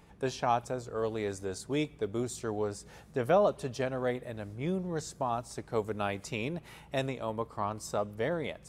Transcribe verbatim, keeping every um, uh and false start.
The shots as early as this week. The booster was developed to generate an immune response to COVID nineteen and the Omicron subvariant.